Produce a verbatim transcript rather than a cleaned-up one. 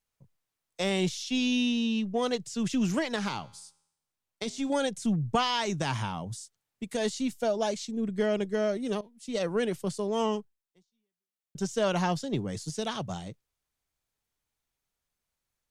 and she wanted to, she was renting a house, and she wanted to buy the house because she felt like she knew the girl, and the girl, you know, she had rented for so long to sell the house anyway. So said, I'll buy it.